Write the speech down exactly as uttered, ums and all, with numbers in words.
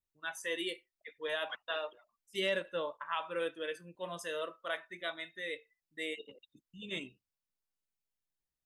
una serie que pueda adaptar, cierto, ajá, pero tú eres un conocedor prácticamente de, de cine.